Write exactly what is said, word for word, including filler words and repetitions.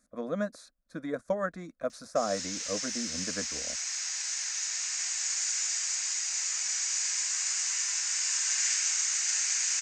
the limits to the authority of society over the individual.